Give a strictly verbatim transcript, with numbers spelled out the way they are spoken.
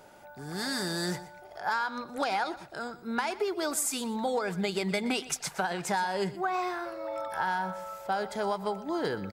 Ugh. Um, well, uh, maybe we'll see more of me in the next photo. Well... A photo of a worm.